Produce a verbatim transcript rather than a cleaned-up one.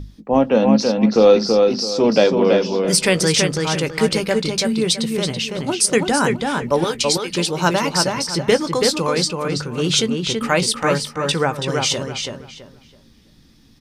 Important because, because it's so diverse. This translation project could take up to two years to finish, but once they're done, Balochi speakers will have access to biblical stories from creation to Christ's birth to Revelation.